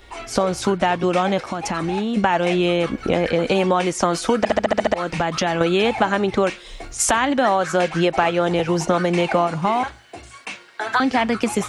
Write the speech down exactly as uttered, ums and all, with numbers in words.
سانسور در دوران خاتمی برای اعمال سانسور و جراید و همینطور سلب آزادی بیان روزنامه نگارها آن کرده که سیستم